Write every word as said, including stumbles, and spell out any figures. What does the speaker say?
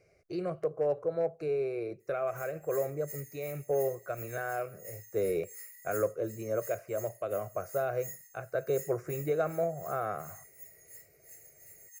y nos tocó como que trabajar en Colombia por un tiempo, caminar, este, a lo, el dinero que hacíamos, pagamos pasajes, hasta que por fin llegamos a